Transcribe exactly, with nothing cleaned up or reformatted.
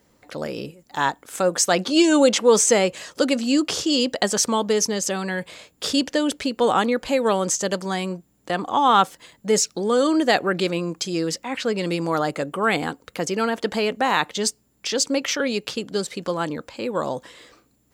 at folks like you, which will say, look, if you keep, as a small business owner, keep those people on your payroll instead of laying them off, this loan that we're giving to you is actually going to be more like a grant because you don't have to pay it back. Just just make sure you keep those people on your payroll.